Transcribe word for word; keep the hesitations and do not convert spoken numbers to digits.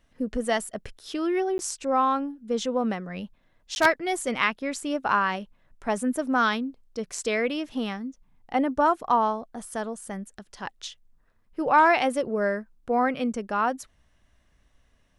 who possess a peculiarly strong visual memory, sharpness and accuracy of eye, presence of mind, dexterity of hand, and above all, a subtle sense of touch, who are, as it were, born into God's